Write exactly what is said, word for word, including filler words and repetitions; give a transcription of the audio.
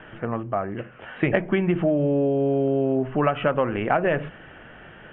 se non sbaglio, sì. E quindi fu, fu lasciato lì. Adesso